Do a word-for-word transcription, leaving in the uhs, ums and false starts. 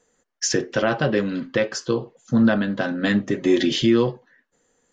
Se trata de un texto fundamentalmente dirigido